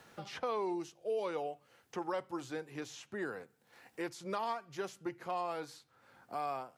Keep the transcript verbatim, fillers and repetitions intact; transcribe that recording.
God chose oil to represent his Spirit. It's not just because uh,